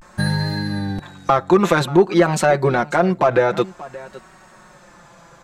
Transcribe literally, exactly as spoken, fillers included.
Akun Facebook yang saya gunakan pada tut